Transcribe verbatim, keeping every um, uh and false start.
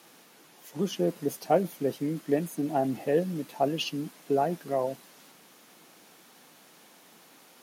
Frische Kristallflächen glänzen in einem hellen metallischen Bleigrau.